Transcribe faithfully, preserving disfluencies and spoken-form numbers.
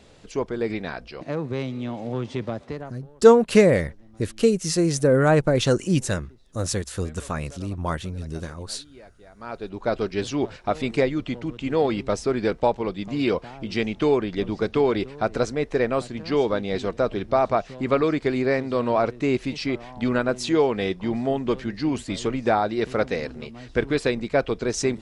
il suo pellegrinaggio. I don't care. If Katie says they're ripe, I shall eat them, answered Phil defiantly, marching into the house. Amato, educato Gesù affinché aiuti tutti noi, i pastori del popolo di Dio, i genitori, gli educatori, a trasmettere ai nostri giovani, ha esortato il Papa, i valori che li rendono artefici di una nazione e di un mondo più giusti, solidali e fraterni. Per questo ha indicato tre semplici